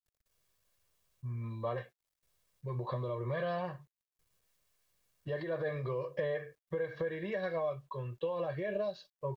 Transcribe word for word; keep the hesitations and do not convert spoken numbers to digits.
Mm, vale. Voy buscando la primera. Y aquí la tengo. Eh, ¿Preferirías acabar con todas las guerras o